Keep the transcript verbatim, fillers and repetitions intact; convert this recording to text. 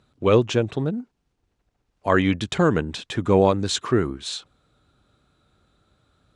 Well, gentlemen, are you determined to go on this cruise?